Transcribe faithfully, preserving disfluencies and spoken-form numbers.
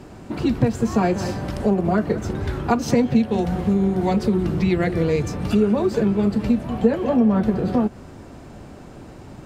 Keep pesticides on the market are the same people who want to deregulate G M Os and want to keep them on the market as well.